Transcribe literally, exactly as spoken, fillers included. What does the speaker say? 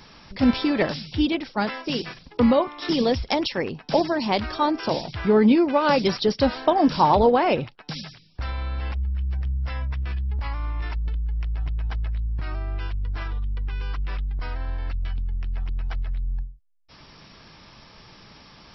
computer, heated front seats, remote keyless entry, overhead console. Your new ride is just a phone call away.